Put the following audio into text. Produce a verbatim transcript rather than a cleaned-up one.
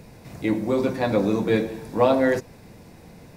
It will depend a little bit. Wrong Earth